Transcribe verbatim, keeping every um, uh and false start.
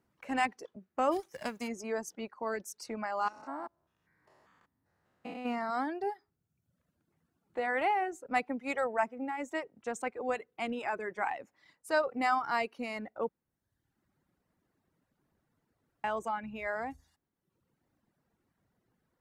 connect both of these U S B cords to my laptop. And there it is. My computer recognized it just like it would any other drive. So now I can open files on here.